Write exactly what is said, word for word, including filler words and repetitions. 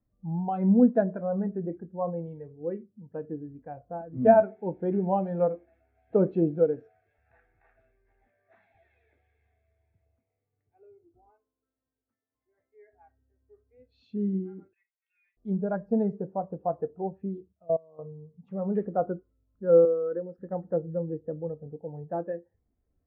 mai multe antrenamente decât oamenii nevoi, îmi place să zic asta, mm. chiar oferim oamenilor tot ce își doresc. Și interacțiunea este foarte, foarte profi uh, și mai mult decât atât, uh, Remus, cred că am putea să dăm vestea bună pentru comunitate.